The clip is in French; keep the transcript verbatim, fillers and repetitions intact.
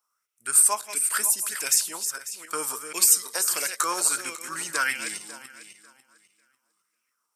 De fortes précipitations peuvent aussi être la cause de pluies d'araignées.